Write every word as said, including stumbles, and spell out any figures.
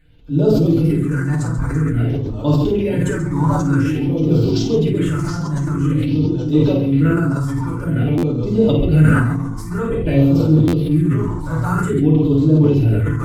लस विकसित करण्याचा प्रयोग ऑस्ट्रेलियाच्या दोन लशी सूक्ष्मजीवशास्त्रात एका इंद्राला लस करताना अपघाताने स्वतःचे बोट टोचल्यामुळे झाला.